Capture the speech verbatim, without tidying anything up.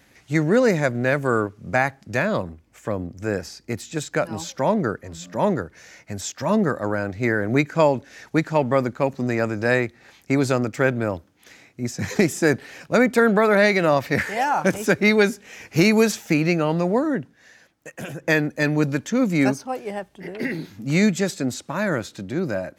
You really have never backed down from this. It's just gotten no. stronger and stronger and stronger around here. And we called, we called Brother Copeland the other day. He was on the treadmill. He said, he said, let me turn Brother Hagin off here. Yeah. So he was, he was feeding on the Word. And, and with the two of you, that's what you have to do. You just inspire us to do that.